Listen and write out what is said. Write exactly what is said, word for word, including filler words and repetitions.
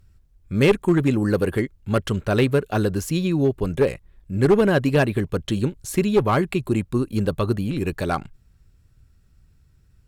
மேற்குழுவில் உள்ளவர்கள் மற்றும் தலைவர் அல்லது சிஈஓ போன்ற நிறுவன அதிகாரிகள் பற்றியும் சிறிய வாழ்க்கைக் குறிப்பு இந்த பகுதியில் இருக்கலாம்.